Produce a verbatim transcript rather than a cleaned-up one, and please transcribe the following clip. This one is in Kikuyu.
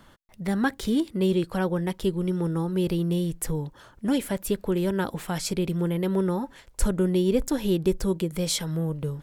Thamaki nĩ irio ikoragwo na kĩguni mũno mĩĩrĩ-inĩ itũ, no ibatiĩ kũrĩo na ũbacĩrĩri mũnene mũno tondũ nĩ irĩ tũhĩndĩ tũngĩtheca mũndũ.